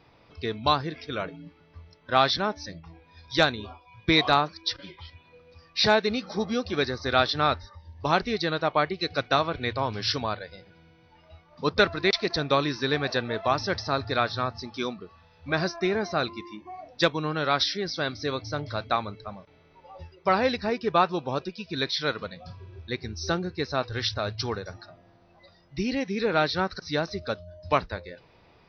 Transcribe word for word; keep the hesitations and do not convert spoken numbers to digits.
के माहिर खिलाड़ी राजनाथ सिंह यानी बेदाग छवि। शायद इन्हीं खूबियों की वजह से राजनाथ भारतीय जनता पार्टी के कद्दावर नेताओं में शुमार रहे हैं। उत्तर प्रदेश के चंदौली जिले में जन्मे बासठ साल के राजनाथ सिंह की उम्र महज तेरह साल की थी जब उन्होंने राष्ट्रीय स्वयंसेवक संघ का दामन थामा। पढ़ाई लिखाई के बाद वो भौतिकी के लेक्चरर बने, लेकिन संघ के साथ रिश्ता जोड़े रखा। धीरे धीरे राजनाथ का सियासी कद बढ़ता गया।